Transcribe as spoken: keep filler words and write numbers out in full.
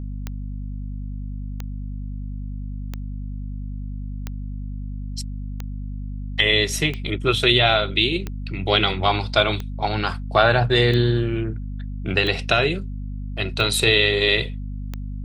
Eh, sí, incluso ya vi, bueno, vamos a estar un- a unas cuadras del, del estadio, entonces